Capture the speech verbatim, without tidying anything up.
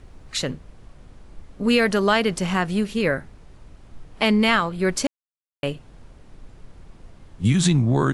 We are delighted to have you here. And now your tip. Using words